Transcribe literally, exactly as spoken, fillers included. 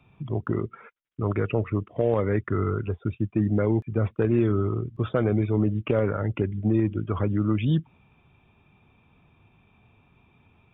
Donc, euh, l'engagement que je prends avec euh, la société Imao, c'est d'installer euh, au sein de la maison médicale un cabinet de, de radiologie.